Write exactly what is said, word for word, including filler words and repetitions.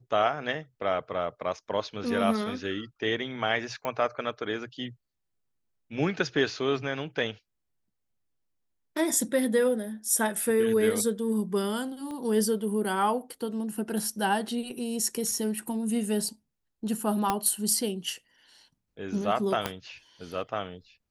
voltar, né, para para as próximas gerações Uhum. aí terem mais esse contato com a natureza que muitas pessoas, né, não têm. É, se perdeu, né? Sa- Se Foi o perdeu. êxodo urbano, o êxodo rural, que todo mundo foi para a cidade e esqueceu de como viver de forma autossuficiente. Muito louco. Exatamente, exatamente.